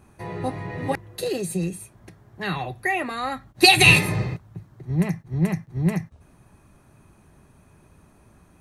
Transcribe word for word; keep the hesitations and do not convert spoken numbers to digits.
What kisses? Oh, Grandma. Kisses!